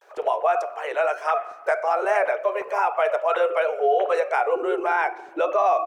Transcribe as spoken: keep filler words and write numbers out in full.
จะบอกว่าจะไปแล้วล่ะครับแต่ตอนแรกน่ะก็ไม่กล้าไปแต่พอเดินไปโอ้โหบรรยากาศร่มรื่นมากแล้วก็